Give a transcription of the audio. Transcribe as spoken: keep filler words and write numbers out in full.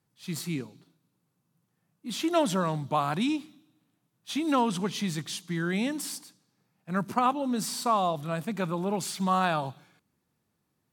she's healed. She knows her own body. She knows what she's experienced, and her problem is solved. And I think of the little smile